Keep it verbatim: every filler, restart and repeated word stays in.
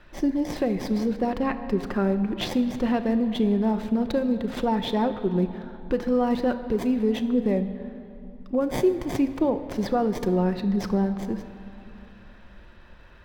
Sydney's face was of that active kind which seems to have energy enough not only to flash outwardly, but to light up busy vision within. One seemed to see thoughts as well as delight in his glances.